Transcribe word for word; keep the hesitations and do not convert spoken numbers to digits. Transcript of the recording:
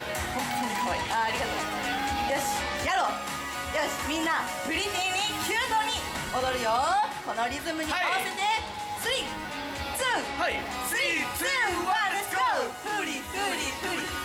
本当に可愛い。あ、ありがとう。よし、やろう。よし、みんなプリティにキュートに踊るよ。このリズムに合わせて、スリー、ツー、はい、スリー、ツー、ワン、レッツゴー。フリフリフリ。